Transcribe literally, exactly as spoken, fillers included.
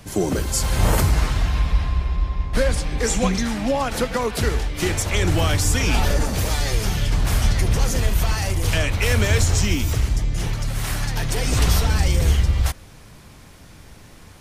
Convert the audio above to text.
Performance. This is what you want to go to. It's N Y C at M S G.